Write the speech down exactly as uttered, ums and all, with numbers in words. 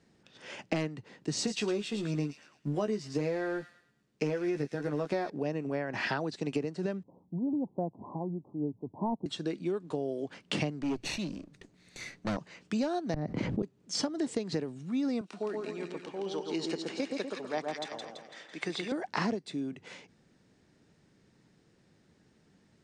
And the situation, meaning what is their area that they're going to look at, when and where and how it's going to get into them, really affects how you create the package so that your goal can be achieved. Now, beyond that, what some of the things that are really important in your proposal is to pick the correct tone, because your attitude